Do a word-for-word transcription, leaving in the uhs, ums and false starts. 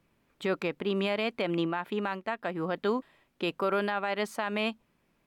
જો કે પ્રીમિયરે તેમની માફી માંગતા કહ્યું હતું કે કોરોના વાયરસ સામે